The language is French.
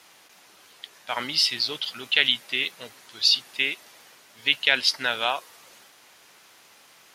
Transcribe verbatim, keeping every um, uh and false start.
Parmi ces autres localités, on peut citer Vekalsnava.